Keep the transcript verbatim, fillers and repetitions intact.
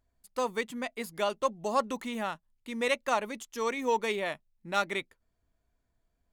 ਵਾਸਤਵ ਵਿੱਚ ਮੈਂ ਇਸ ਗੱਲ ਤੋਂ ਬਹੁਤ ਦੁਖੀ ਹਾਂ ਕਿ ਮੇਰੇ ਘਰ ਵਿੱਚ ਚੋਰੀ ਹੋ ਗਈ ਹੈ ਨਾਗਰਿਕ